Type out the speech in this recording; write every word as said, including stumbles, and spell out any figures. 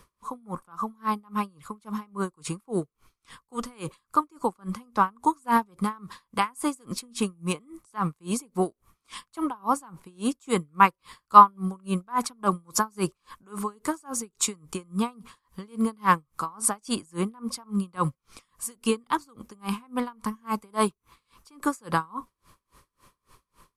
không một và không hai năm hai nghìn không trăm hai mươi của Chính phủ. Cụ thể, Công ty Cổ phần Thanh toán Quốc gia Việt Nam đã xây dựng chương trình miễn giảm phí dịch vụ. Trong đó giảm phí chuyển mạch còn một nghìn ba trăm đồng một giao dịch đối với các giao dịch chuyển tiền nhanh liên ngân hàng có giá trị dưới năm trăm nghìn đồng, dự kiến áp dụng từ ngày hai mươi lăm tháng hai tới đây. Trên cơ sở đó,